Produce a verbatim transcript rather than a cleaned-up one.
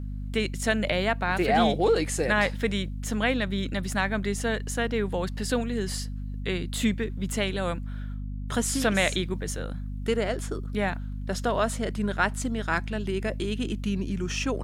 Det, sådan er jeg bare. Det fordi, er overhovedet ikke sandt. Nej, fordi som regel, når vi, når vi snakker om det, så, så er det jo vores personlighedstype, øh, vi taler om, præcis, som er egobaseret. Det er det altid. Ja. Der står også her, at din ret til mirakler ligger ikke i dine illusioner,